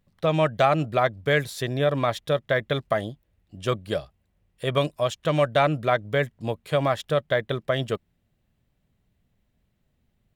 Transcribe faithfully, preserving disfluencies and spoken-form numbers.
ସପ୍ତମ Dan black belt senior master title ପାଇଁ ଯୋଗ୍ୟ ଏବଂ ଅଷ୍ଟମ ଡାନ୍ ବ୍ଲାକ୍ ବେଲ୍ଟ ମୁଖ୍ୟ ମାଷ୍ଟର୍ ଟାଇଟଲ୍ ପାଇଁ ଯୋଗ୍ୟ ।